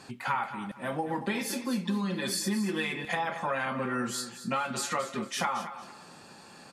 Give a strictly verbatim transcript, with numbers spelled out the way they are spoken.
copy. And what we're basically doing is simulating pad parameters, non-destructive chop.